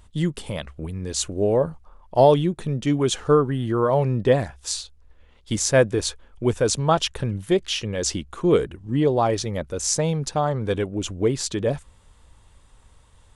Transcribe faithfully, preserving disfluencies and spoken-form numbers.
You can't win this war. All you can do is hurry your own deaths." He said this with as much conviction as he could, realizing at the same time that it was wasted effort.